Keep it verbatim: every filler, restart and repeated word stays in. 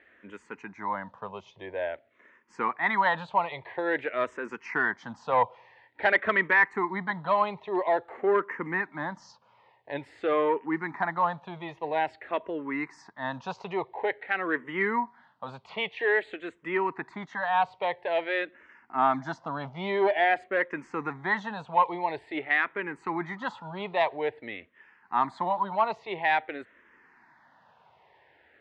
and just such a joy and privilege to do that. So anyway, I just want to encourage us as a church. And so kind of coming back to it, we've been going through our core commitments. And so we've been kind of going through these the last couple weeks. And just to do a quick kind of review, I was a teacher, so just deal with the teacher aspect of it, um, just the review aspect. And so the vision is what we want to see happen. And so would you just read that with me? Um, so what we want to see happen is